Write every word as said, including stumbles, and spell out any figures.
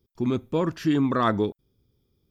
come porci in brago.